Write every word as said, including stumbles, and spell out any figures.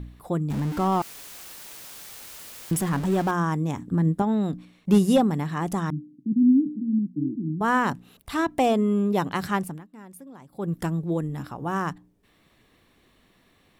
คนเนี่ยมันก็สถานพยาบาลเนี่ยมันต้องดีเยี่ยมอะนะคะอาจารย์ว่าถ้าเป็นอย่างอาคารสำนักงานซึ่งหลายคนกังวลนะคะว่า